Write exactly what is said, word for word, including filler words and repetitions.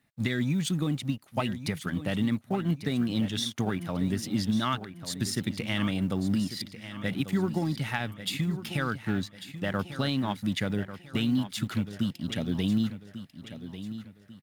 they're usually going to be quite different. That an important thing in just storytelling, this is not specific to anime in the least, that if you were going to have two characters that are playing off of each other, they need to complete each other. They need each other. They need